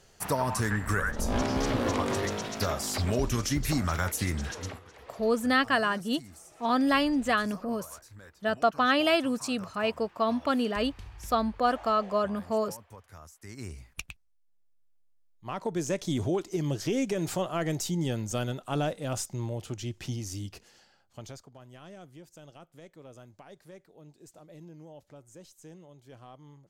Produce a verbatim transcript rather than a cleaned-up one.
Starting Grid, das MotoGP-Magazin. खोज्नका लागि online जानुहोस् र तपाईलाई रुचि भएको कम्पनीलाई सम्पर्क गर्नुहोस्. Marco Bezzecchi holt im Regen von Argentinien seinen allerersten MotoGP-Sieg. Francesco Bagnaia wirft sein Rad weg oder sein Bike weg und ist am Ende nur auf Platz sechzehn und wir haben